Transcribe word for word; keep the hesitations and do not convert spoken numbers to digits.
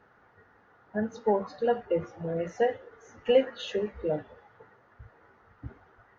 One sports club is Moises Slick Shoe Club.